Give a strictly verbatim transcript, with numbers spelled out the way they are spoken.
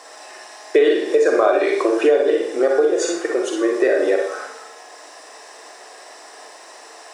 Él es amable, confiable y me apoya siempre con su mente abierta.